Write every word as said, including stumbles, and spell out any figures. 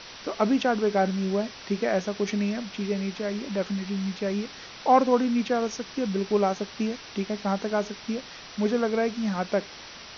तो अभी चार्ट बेकार नहीं हुआ है, ठीक है, ऐसा कुछ नहीं है, चीज़ें नीचे आई है, डेफिनेटली नीचे आई है, और थोड़ी नीचे आ सकती है, बिल्कुल आ सकती है, ठीक है। कहाँ तक आ सकती है, मुझे लग रहा है कि यहाँ तक